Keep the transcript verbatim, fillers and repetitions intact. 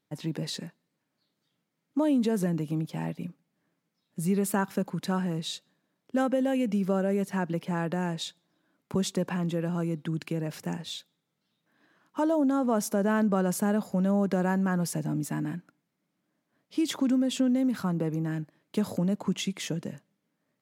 قدری بشه. ما اینجا زندگی می کردیم. زیر سقف کوتاهش، لابلای دیوارای تبله کردهش، پشت پنجره های دود گرفتش. حالا اونا واسطادن بالا سر خونه و دارن منو صدا می زنن. هیچ کدومشون نمیخوان ببینن که خونه کوچیک شده.